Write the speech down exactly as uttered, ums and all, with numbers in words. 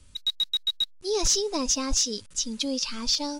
你有新版消息，请注意查收。